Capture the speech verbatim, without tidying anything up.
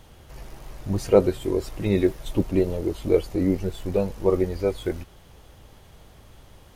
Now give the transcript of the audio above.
Мы с радостью восприняли вступление государства Южный Судан в Организацию Объединенных Наций.